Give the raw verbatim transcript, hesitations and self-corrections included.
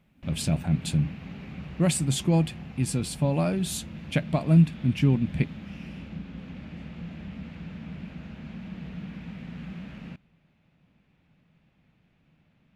of Southampton. The rest of the squad is as follows: Jack Butland and Jordan Pick.